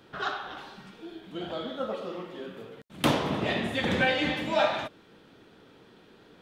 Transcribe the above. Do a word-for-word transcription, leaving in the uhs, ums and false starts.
Блин, там видно, что руки это? Я не всех троих, вот!